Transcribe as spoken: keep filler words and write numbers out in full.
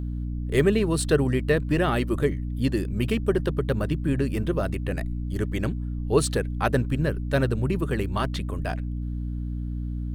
Emily oyster உள்ளிட்ட பிற ஆய்வுகள் இது மிகைப்படுத்தப்பட்ட மதிப்பீடு என்று வாதிட்டன, இருப்பினும் ஓஸ்டர் அதன் பின்னர் தனது முடிவுகளை மாற்றிக் கொண்டார்.